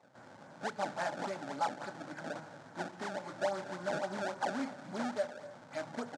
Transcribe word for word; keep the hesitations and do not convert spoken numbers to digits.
This whole past day was like something we were going through now. We, were, we, we that have put